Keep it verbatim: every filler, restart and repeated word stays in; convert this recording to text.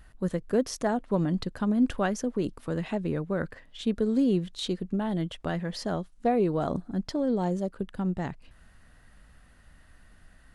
With a good stout woman to come in twice a week for the heavier work, she believed she could manage by herself very well until Eliza could come back.